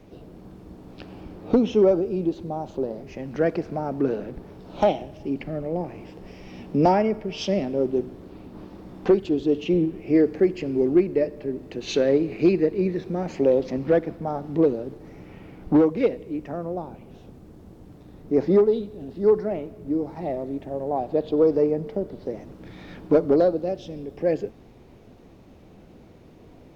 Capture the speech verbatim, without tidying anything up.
Whosoever eateth my flesh and drinketh my blood hath eternal life. ninety percent of the preachers that you hear preaching will read that to, to say, he that eateth my flesh and drinketh my blood will get eternal life. If you'll eat and if you'll drink, you'll have eternal life. That's the way they interpret that. But beloved, that's in the present